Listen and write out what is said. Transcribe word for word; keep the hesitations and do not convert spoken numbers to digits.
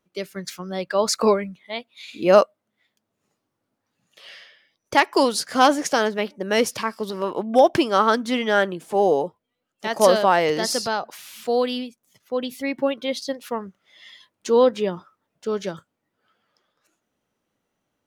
difference from that goal scoring. Hey. Yep. Tackles. Kazakhstan is making the most tackles of a whopping one hundred ninety-four. That's qualifiers. A, that's about forty, forty-three point distance from Georgia. Georgia.